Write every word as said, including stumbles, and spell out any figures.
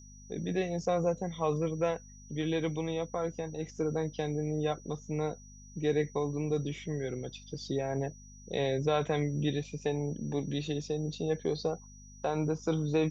E, Bir de insan zaten hazırda birileri bunu yaparken ekstradan kendinin yapmasına gerek olduğunu da düşünmüyorum açıkçası. Yani e, zaten birisi senin bu bir şeyi senin için yapıyorsa sen de sırf zevk